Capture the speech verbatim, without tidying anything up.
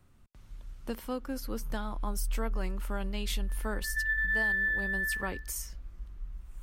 The focus was now on struggling for a nation first, then women's rights.